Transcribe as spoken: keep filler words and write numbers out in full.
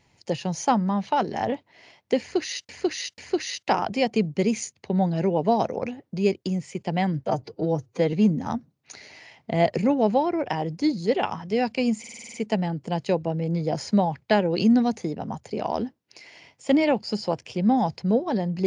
som sammanfaller. Det först, först, första det är att det är brist på många råvaror. Det ger incitament att återvinna. Eh, råvaror är dyra. Det ökar incitamenten att jobba med nya smartare och innovativa material. Sen är det också så att klimatmålen blir